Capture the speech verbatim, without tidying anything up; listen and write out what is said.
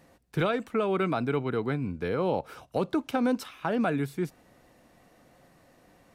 드라이 플라워를 만들어 보려고 했는데요. 어떻게 하면 잘 말릴 수 있을까요?